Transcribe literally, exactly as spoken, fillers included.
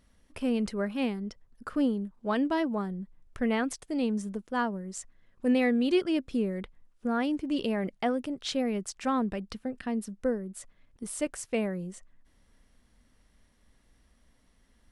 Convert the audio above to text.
bouquet into her hand, the queen, one by one, pronounced the names of the flowers, when there immediately appeared, flying through the air in elegant chariots drawn by different kinds of birds, the six fairies,